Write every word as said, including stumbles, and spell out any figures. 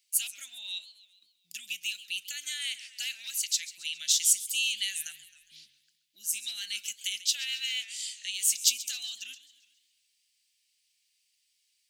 Zapravo, drugi dio pitanja je taj osjećaj koji imaš. Jesi ti, ne znam, uzimala neke tečajeve, jesi čitala o dru...